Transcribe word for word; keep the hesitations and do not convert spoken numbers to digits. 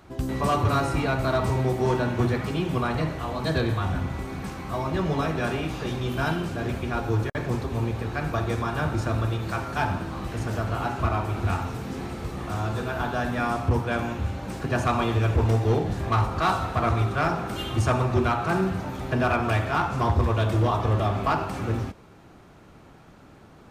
Kolaborasi antara Pomogo dan Gojek ini mulainya awalnya dari mana? Awalnya mulai dari keinginan dari pihak Gojek untuk memikirkan bagaimana bisa meningkatkan kesejahteraan para mitra. Uh, dengan adanya program kerjasamanya dengan Pomogo, maka para mitra bisa menggunakan kendaraan mereka maupun roda dua atau roda empat